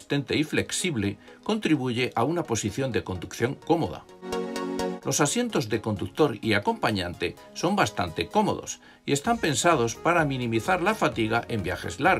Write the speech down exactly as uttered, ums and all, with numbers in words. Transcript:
resistente y flexible contribuye a una posición de conducción cómoda. Los asientos de conductor y acompañante son bastante cómodos y están pensados para minimizar la fatiga en viajes largos.